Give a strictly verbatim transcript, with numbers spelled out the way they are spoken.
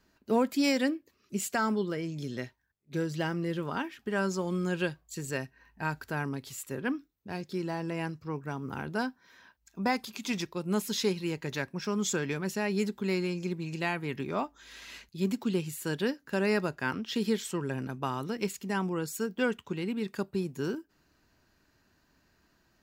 Dortier'in İstanbul'la ilgili gözlemleri var. Biraz onları size aktarmak isterim. Belki ilerleyen programlarda. Belki küçücük o nasıl şehri yakacakmış onu söylüyor. Mesela Yedikule ile ilgili bilgiler veriyor. Yedikule Hisarı karaya bakan şehir surlarına bağlı. Eskiden burası dört kuleli bir kapıydı.